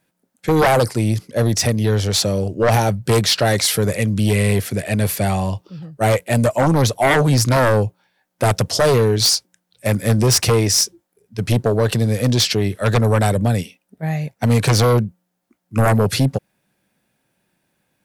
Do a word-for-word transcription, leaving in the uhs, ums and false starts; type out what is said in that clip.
periodically, every ten years or so, we'll have big strikes for the N B A, for the N F L, mm-hmm. right? And the owners always know that the players, and in this case, the people working in the industry, are going to run out of money. Right. I mean, because they're normal people.